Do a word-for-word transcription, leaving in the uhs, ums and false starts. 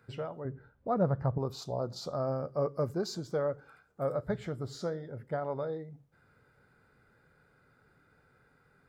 Aren't we? Might have a couple of slides uh, of this. Is there a, a picture of the Sea of Galilee?